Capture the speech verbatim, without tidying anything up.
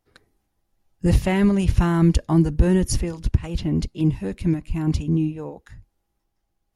The family farmed on the Bernardsfield Patent in Herkimer County, New York.